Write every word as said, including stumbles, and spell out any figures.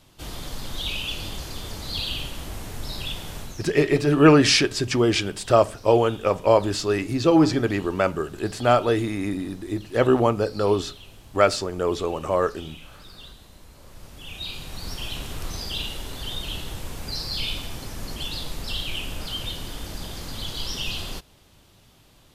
It's, it's a really shit situation. It's tough. Owen, obviously, he's always going to be remembered. It's not like he, it, everyone that knows wrestling knows Owen Hart. And